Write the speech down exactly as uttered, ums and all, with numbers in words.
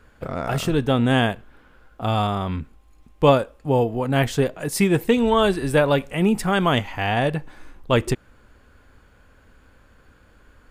Uh, I should have done that. Um, but well, what actually? See, the thing was, is that like anytime I had like to.